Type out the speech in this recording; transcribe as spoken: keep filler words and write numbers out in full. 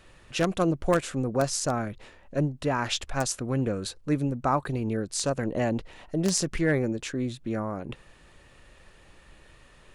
jumped on the porch from the west side, and dashed past the windows, leaving the balcony near its southern end and disappearing in the trees beyond.